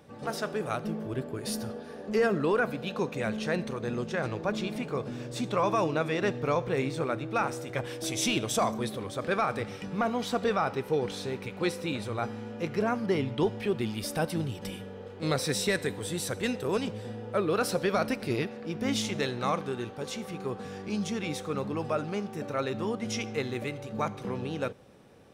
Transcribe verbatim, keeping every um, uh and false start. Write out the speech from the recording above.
Ma sapevate pure questo? E allora vi dico che al centro dell'Oceano Pacifico si trova una vera e propria isola di plastica. Sì, sì, lo so, questo lo sapevate, ma non sapevate forse che quest'isola è grande il doppio degli Stati Uniti. Ma se siete così sapientoni, allora sapevate che i pesci del nord del Pacifico ingeriscono globalmente tra le dodici e le ventiquattromila